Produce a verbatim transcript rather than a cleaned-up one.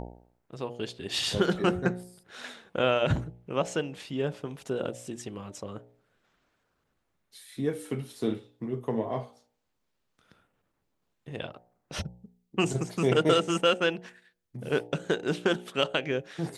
Das ist auch richtig. Okay. äh, was sind vier Fünftel als Dezimalzahl? vier Fünftel, null Komma acht. Ja. Was ist das denn? Äh, ist eine Frage.